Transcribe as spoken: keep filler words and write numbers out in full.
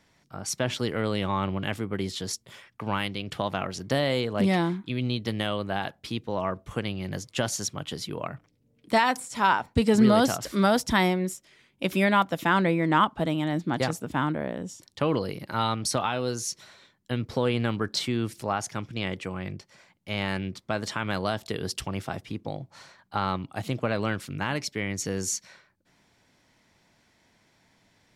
uh, especially early on when everybody's just grinding twelve hours a day. Like yeah. you need to know that people are putting in as just as much as you are. That's tough because really most tough. most times if you're not the founder, you're not putting in as much yeah. as the founder is. Totally. Um, so I was employee number two for the last company I joined. And by the time I left, it was twenty-five people. Um, I think what I learned from that experience is